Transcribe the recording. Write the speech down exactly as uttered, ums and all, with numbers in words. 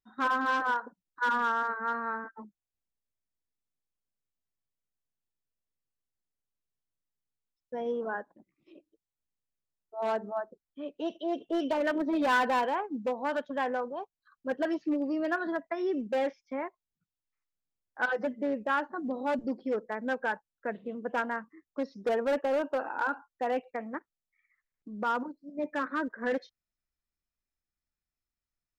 हाँ हाँ हाँ हाँ हाँ हाँ हाँ हाँ। सही बात है। बहुत बहुत एक एक एक डायलॉग मुझे याद आ रहा है, बहुत अच्छा डायलॉग है। मतलब इस मूवी में ना मुझे लगता है ये बेस्ट है। अ, जब देवदास ना बहुत दुखी होता है, मैं का- करती हूँ बताना, कुछ गड़बड़ करो तो आप करेक्ट करना। बाबूजी ने कहा घर